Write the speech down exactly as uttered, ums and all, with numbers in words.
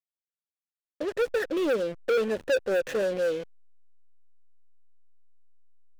What does that mean, being a football trainee?